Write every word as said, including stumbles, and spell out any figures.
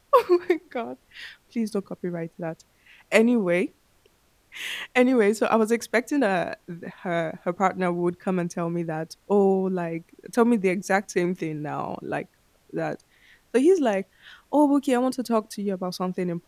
Oh my god. Please don't copyright that. Anyway, anyway, so I was expecting that her her partner would come and tell me that, oh, like tell me the exact same thing now, like that. So he's like, oh, okay, I want to talk to you about something